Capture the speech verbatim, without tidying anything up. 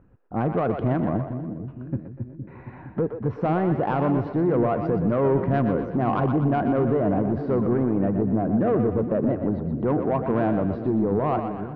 I brought a camera. But the signs out on the studio lot said no cameras. Now, I did not know then. I was so green, I did not know that what that meant was don't walk around on the studio lot